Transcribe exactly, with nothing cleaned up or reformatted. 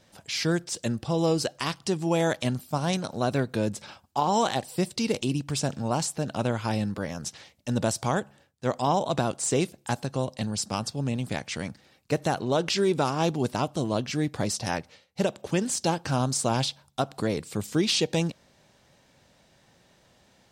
Shirts and polos, activewear, and fine leather goods, all at fifty to eighty percent less than other high-end brands. And the best part? They're all about safe, ethical, and responsible manufacturing. Get that luxury vibe without the luxury price tag. Hit up quince.com slash upgrade for free shipping.